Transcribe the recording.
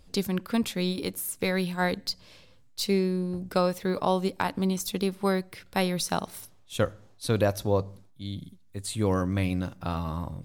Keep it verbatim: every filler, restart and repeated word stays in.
different country, it's very hard to go through all the administrative work by yourself. Sure. So that's what y- it's your main uh,